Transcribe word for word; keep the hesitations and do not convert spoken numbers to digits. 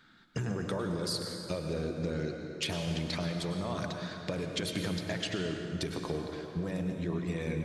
regardless of the, the challenging times or not. But it just becomes extra difficult when you're in